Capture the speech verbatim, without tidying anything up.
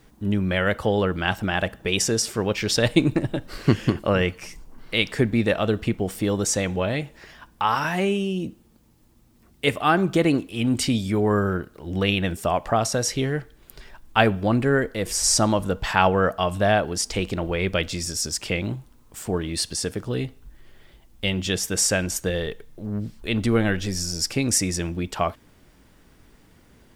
numerical or mathematic basis for what you're saying. Like, it could be that other people feel the same way. I, if I'm getting into your lane and thought process here, I wonder if some of the power of that was taken away by Jesus is King for you specifically, in just the sense that in doing our Jesus is King season, we talked